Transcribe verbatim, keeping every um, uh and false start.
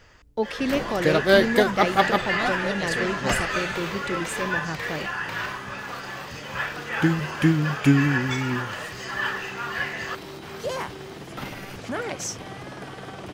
অখিলে ক'লে দায়িত্বসম্পন্ন নাগৰিক হিচাপে গঢ়ি তুলিছে মহাশয়। Yeah. Nice.